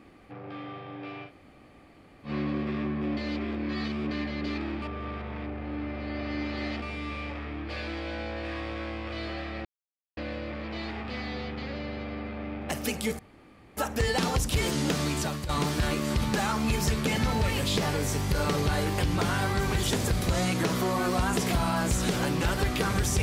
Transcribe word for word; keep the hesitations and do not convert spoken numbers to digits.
I think you thought that I was kidding when we talked all night about music and the way our shadows hit the light. And my room is just a playground for a lost cause. Another conversation